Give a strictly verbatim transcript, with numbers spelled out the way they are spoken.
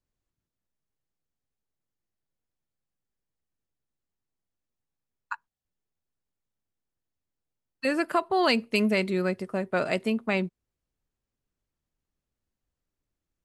There's a couple like things I do like to collect, but I think my